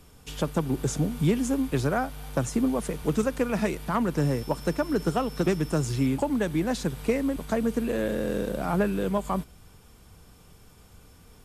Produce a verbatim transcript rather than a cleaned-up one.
شطب له اسمه يلزم إجراء ترسيم الوفاة. وتذكر الهيئة عملت الهيئة وقت كملت غلق باب التسجيل قمنا بنشر كامل قائمة على الموقع